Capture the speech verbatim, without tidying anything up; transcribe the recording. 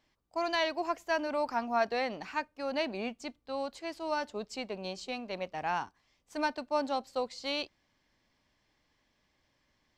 코로나십구 확산으로 강화된 학교 내 밀집도 최소화 조치 등이 시행됨에 따라 스마트폰 접속 시